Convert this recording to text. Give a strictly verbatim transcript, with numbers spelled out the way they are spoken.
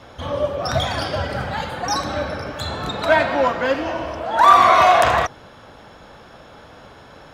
Backboard, baby.